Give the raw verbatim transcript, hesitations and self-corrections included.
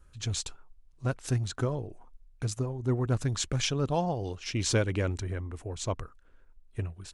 Just let things go, as though there were nothing special at all, she said again to him before supper, in a whisper.